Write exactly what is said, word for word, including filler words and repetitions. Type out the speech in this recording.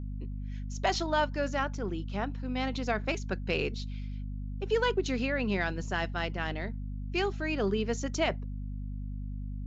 Special love goes out to Lee Kemp, who manages our Facebook page. If you like what you're hearing here on the Sci-Fi Diner, feel free to leave us a tip.